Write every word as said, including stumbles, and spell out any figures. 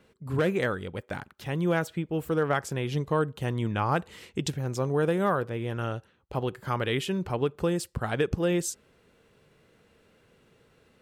gray area with that. Can you ask people for their vaccination card? Can you not? It depends on where they are. Are they in a public accommodation, public place, private place?